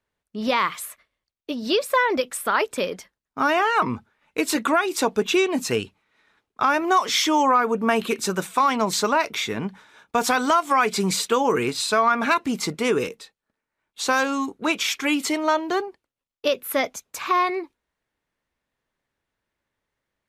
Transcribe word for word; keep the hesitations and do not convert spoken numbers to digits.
Yes. You sound excited. I am. It's a great opportunity. I'm not sure I would make it to the final selection, but I love writing stories, so I'm happy to do it. So, which street in London? It's at ten...